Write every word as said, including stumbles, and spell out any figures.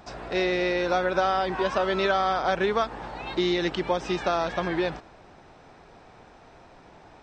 Eh, la verdad empieza a venir a, arriba y el equipo así está, está muy bien.